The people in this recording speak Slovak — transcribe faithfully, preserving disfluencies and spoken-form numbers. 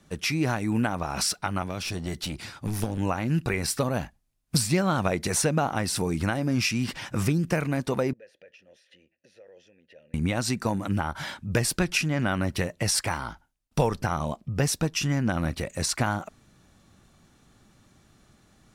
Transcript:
číhajú na vás a na vaše deti v online priestore? Vzdelávajte seba aj svojich najmenších v internetovej bezpečnosti s rozumiteľným jazykom na bezpečne na nete bodka es ká. Portál bezpečne na nete bodka es ká